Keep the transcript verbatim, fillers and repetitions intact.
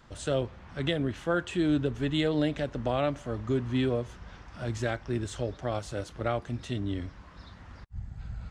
So again, refer to the video link at the bottom for a good view of exactly this whole process, but I'll continue.